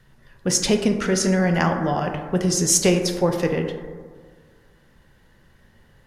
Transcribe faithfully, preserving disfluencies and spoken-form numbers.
was taken prisoner and outlawed, with his estates forfeited.